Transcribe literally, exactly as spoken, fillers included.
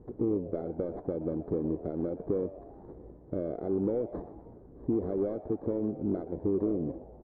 برداشت کردم که می‌فرماید که الموت فی حیاتکم مغفورون،